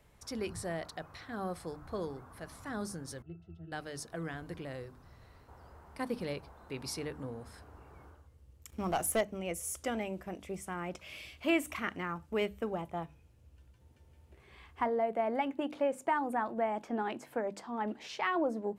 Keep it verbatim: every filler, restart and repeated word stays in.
still exert a powerful pull for thousands of literature lovers around the globe. Kathy Killick, B B C Look North. Well, that's certainly a stunning countryside. Here's Kat now with the weather. Hello there. Lengthy clear spells out there tonight for a time. Showers will